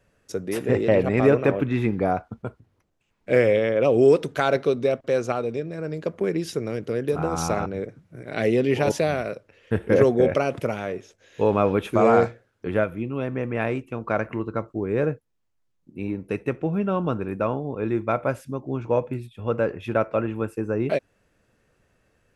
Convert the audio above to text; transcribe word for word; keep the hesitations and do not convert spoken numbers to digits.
dele, aí ele É, já nem deu parou na tempo hora. de gingar. É, era outro cara que eu dei a pesada dele, não era nem capoeirista, não. Então ele ia dançar, Ah, né? Aí ele já se a- jogou pra trás. pô, mas eu vou te falar, É. eu já vi no M M A aí, tem um cara que luta capoeira e não tem tempo ruim não, mano. Ele dá um, ele vai pra cima com os golpes de roda, giratórios de vocês aí.